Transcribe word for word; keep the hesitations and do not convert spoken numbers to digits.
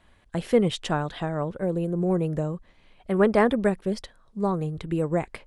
I finished Childe Harold early in the morning, though, and went down to breakfast, longing to be a wreck.